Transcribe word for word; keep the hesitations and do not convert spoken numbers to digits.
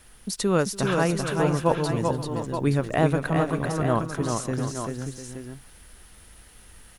Towards the highest form of optimism we have ever come across in our criticism.